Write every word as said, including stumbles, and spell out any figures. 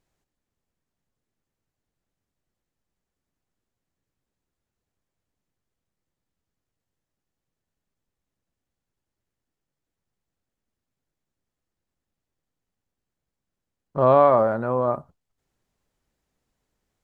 اه يعني هو